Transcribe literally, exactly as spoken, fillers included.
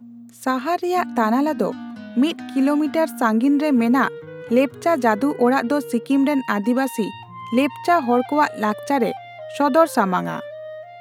ᱥᱟᱦᱟᱨ ᱨᱮᱭᱟᱜ ᱛᱟᱱᱟᱞᱟ ᱫᱚ ᱢᱤᱫ ᱠᱤᱞᱳᱢᱤᱴᱟᱨ ᱥᱟᱹᱜᱤᱧ ᱨᱮ ᱢᱮᱱᱟᱜ ᱞᱮᱯᱪᱟ ᱡᱟᱹᱫᱩ ᱚᱲᱟᱜ ᱫᱚ ᱥᱤᱠᱤᱢ ᱨᱮᱱ ᱟᱹᱫᱤᱵᱟᱹᱥᱤ ᱞᱮᱯᱪᱟ ᱦᱚᱲ ᱠᱚᱣᱟᱜ ᱞᱟᱠᱪᱟᱨ ᱮ ᱥᱚᱫᱚᱨ ᱥᱟᱢᱟᱝᱼᱟ ᱾